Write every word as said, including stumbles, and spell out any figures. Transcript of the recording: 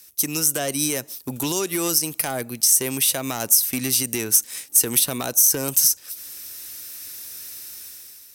que nos daria o glorioso encargo de sermos chamados filhos de Deus, de sermos chamados santos,